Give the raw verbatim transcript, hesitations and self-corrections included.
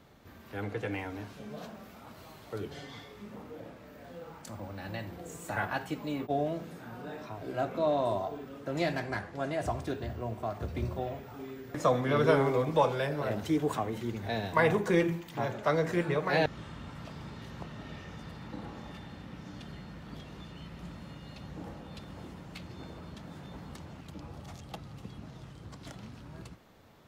แล้วมันก็จะแนวเนี้ยปืดโอ้โหหนาแน่นสามอาทิตย์นี่โค้งแล้วก็ตรงนี้หนักๆวันนี้สองจุดเนี่ยลงคอร์ดกับปิงโค้งส่งเรือไปทางถนนบนเลยที่ภูเขาอีกทีนึงไม่ทุกคืนตอนกลางคืนเดี๋ยวไม่